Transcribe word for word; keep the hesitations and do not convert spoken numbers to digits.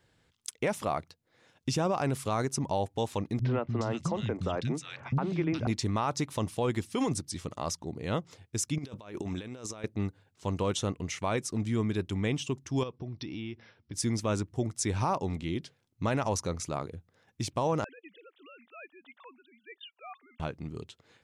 Er fragt: Ich habe eine Frage zum Aufbau von internationalen Content-Seiten, angelehnt an die Thematik von Folge fünfundsiebzig von Ask O M R. Es ging dabei um Länderseiten von Deutschland und Schweiz und wie man mit der Domainstruktur .de bzw. .ch umgeht. Meine Ausgangslage: Ich baue an einer internationalen Seite, die Content in sechs Sprachen enthalten wird.